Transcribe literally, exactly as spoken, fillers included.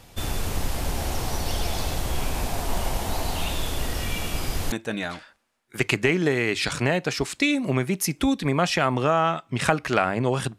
נתניהו. וכדי לשכנע את השופטים, הוא מביא ציטוט ממה שאמרה מיכל קליין, עורכת